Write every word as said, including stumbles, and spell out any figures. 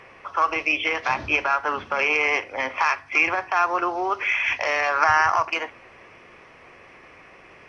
خطاب ویژه قطعی بغض روستایی سردسیر و صعب الوقود و آبگیر